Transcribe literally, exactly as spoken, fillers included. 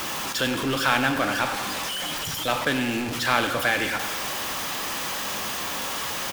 เชิญคุณลูกค้านั่งก่อนนะครับรับเป็นชาหรือกาแฟดีครับ